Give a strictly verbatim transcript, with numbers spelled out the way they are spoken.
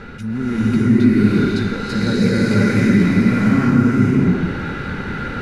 It's really good to, to, to go through.